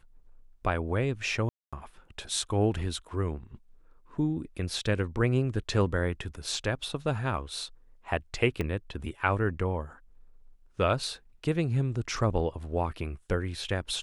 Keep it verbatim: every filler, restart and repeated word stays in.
by way of showing off, to scold his groom, who, instead of bringing the tilbury to the steps of the house, had taken it to the outer door, thus giving him the trouble of walking thirty steps